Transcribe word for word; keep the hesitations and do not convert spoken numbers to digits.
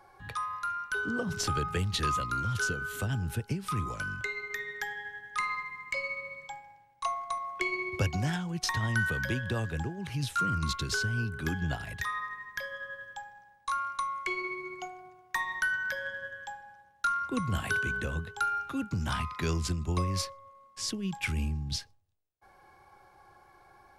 Lots of adventures and lots of fun for everyone. But now it's time for Big Dog and all his friends to say good night. Good night, Big Dog. Good night, girls and boys. Sweet dreams.